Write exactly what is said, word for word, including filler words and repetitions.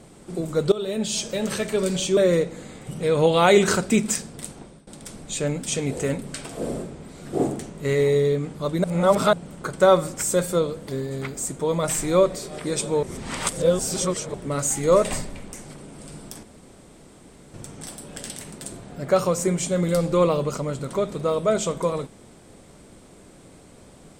הוא גדול, אין, אין חקר ואין שיעור הוראה הלכתית שניתן. רבי נחמן כתב ספר סיפורי מעשיות, יש בו מעשיות. וככה עושים שני מיליון דולר בחמש דקות. תודה רבה, ישר כוח.